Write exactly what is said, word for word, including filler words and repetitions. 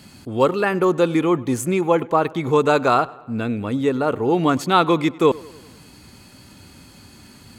ಒರ್ಲ್ಯಾಂಡೊದಲ್ಲಿರೋ Disney world ಪಾರ್ಕಿಗ್ ಹೋದಾಗ ನಂಗ್ ಮೈಯೆಲ್ಲ ರೋಮಾಂಚ್ನ ಆಗೋಗಿತ್ತು.